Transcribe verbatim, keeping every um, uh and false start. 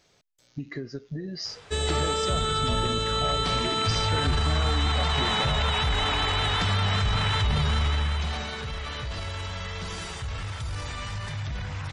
Because of this, it has often been called the Centenary of the Bar.